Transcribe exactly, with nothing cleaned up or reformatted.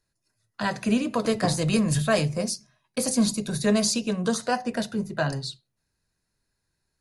Al adquirir hipotecas de bienes raíces, estas instituciones siguen dos prácticas principales.